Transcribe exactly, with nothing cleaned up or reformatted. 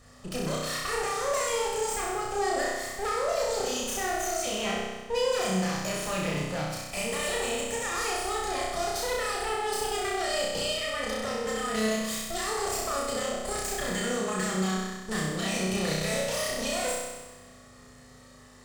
ഇത് അതായത് സംഭവത്തിലാണ് നമ്മളൊന്ന് റീചാർജ് ചെയ്യാൻ നിങ്ങൾ എന്താ എഫേർട്ട് എടുക്കുക? എന്തായാലും എടുക്കുന്ന ആ എഫേർട്ടിന് കുറച്ചൊരു ബാക്ക്ഗ്രൗണ്ട് മ്യൂസിക് ഉണ്ടെങ്കിൽ ഏഴ് മണി തൊട്ട് ഒമ്പത് മണി വരെ ഞാൻ കുറച്ച് പാട്ടുകളും കുറച്ച് കഥകളും കൊണ്ടുവന്ന നന്മ എനിക്ക്